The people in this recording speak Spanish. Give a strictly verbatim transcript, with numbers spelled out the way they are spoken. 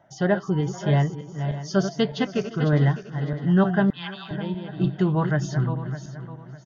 asesora judicial sospecha que Cruella no cambiaría y tuvo razón.